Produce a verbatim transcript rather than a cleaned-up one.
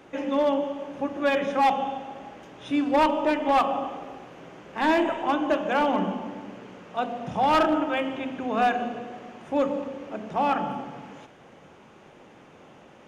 There is no footwear shop. She walked and walked, and on the ground a thorn went into her foot, a thorn.